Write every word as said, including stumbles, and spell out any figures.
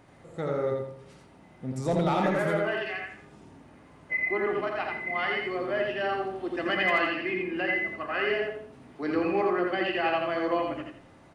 انتظام العمل في كله فتح مواعيد وباشا و ثمانية وعشرين لجنه فرعيه والامور ماشيه على ما يرام.